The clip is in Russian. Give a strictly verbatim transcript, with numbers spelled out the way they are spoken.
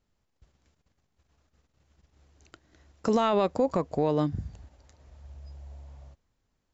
клава кока кола